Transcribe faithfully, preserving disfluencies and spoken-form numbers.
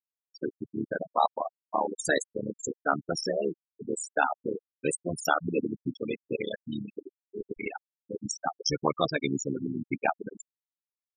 del Papa Paolo sesto nel settantasei ed è stato responsabile dell'ufficio lettere latine della Segreteria di Stato. C'è qualcosa che mi sono dimenticato?